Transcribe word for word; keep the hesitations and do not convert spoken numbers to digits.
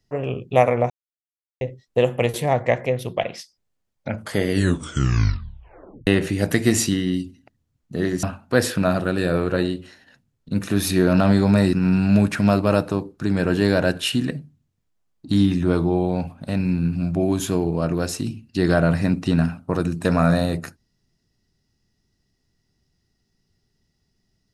el- la relación de, de los precios acá que en su país. Ok, ok. Eh, fíjate que sí, es pues una realidad dura y inclusive un amigo me dice mucho más barato primero llegar a Chile y luego en un bus o algo así llegar a Argentina por el tema de